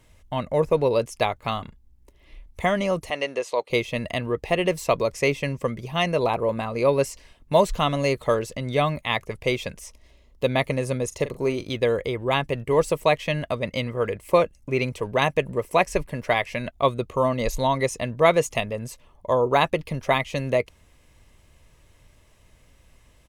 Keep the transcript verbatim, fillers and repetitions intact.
on orthobullets dot com. Peroneal tendon dislocation and repetitive subluxation from behind the lateral malleolus most commonly occurs in young active patients. The mechanism is typically either a rapid dorsiflexion of an inverted foot, leading to rapid reflexive contraction of the peroneus longus and brevis tendons, or a rapid contraction that